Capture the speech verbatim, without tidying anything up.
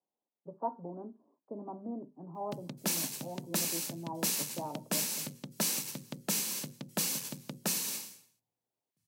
De fakbûnen kinne mar min in hâlding fine oangeande dizze nije sosjale kwestie.